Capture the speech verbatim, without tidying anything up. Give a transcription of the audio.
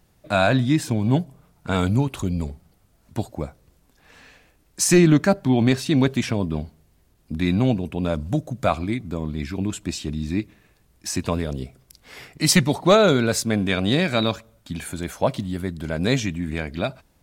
à allier son nom à un autre nom. Pourquoi ? C'est le cas pour Mercier-Moët-et-Chandon, des noms dont on a beaucoup parlé dans les journaux spécialisés ces temps derniers. Et c'est pourquoi, euh, la semaine dernière, alors qu'il faisait froid, qu'il y avait de la neige et du verglas,